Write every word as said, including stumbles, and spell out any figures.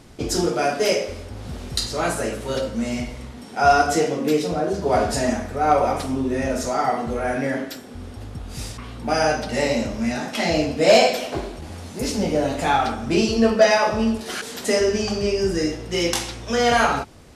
Into it about that. So I say, fuck it, man. Uh, I tell my bitch, I'm like, let's go out of town. Cause I, I'm from Louisiana, so I always go down there. My damn, man, I came back. This nigga done called a meeting about me. Telling these niggas that, that man, I'm